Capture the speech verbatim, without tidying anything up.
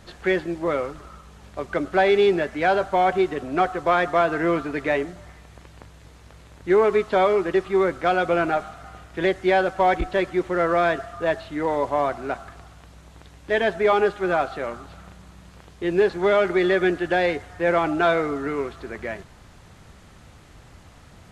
this present world of complaining that the other party did not abide by the rules of the game, you will be told that if you were gullible enough to let the other party take you for a ride, that's your hard luck. Let us be honest with ourselves. In this world we live in today, there are no rules to the game.